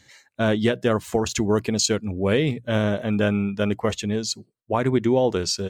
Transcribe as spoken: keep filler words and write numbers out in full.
uh, yet they're forced to work in a certain way. Uh, and then, then the question is, why do we do all this? Uh,